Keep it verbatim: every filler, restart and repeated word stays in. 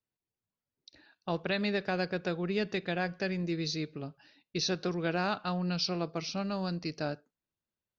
El premi de cada categoria té caràcter indivisible i s'atorgarà a una sola persona o entitat.